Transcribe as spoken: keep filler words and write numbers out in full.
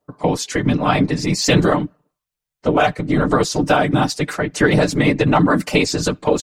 for post-treatment Lyme disease syndrome. The lack of universal diagnostic criteria has made the number of cases of post